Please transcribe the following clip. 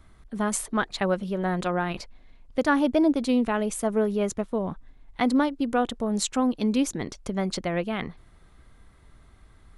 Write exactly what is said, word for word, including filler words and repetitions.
Thus much, however, he learned aright, that I had been in the Doon Valley several years before, and might be brought upon strong inducement to venture there again.